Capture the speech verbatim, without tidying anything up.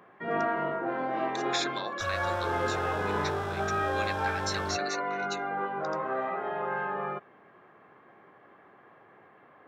同时茅台和老酒又成为中国两大酱香型白酒。